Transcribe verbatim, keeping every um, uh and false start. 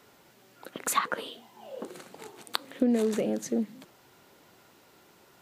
Exactly. Who knows the answer?